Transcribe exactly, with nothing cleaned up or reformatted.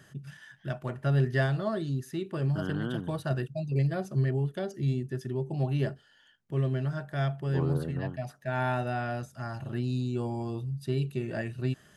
la puerta del llano y sí, podemos hacer muchas Ah, cosas. De hecho, cuando vengas, me buscas y te sirvo como guía. Por lo menos acá podemos ir a bueno. cascadas, a ríos, sí, que hay ríos.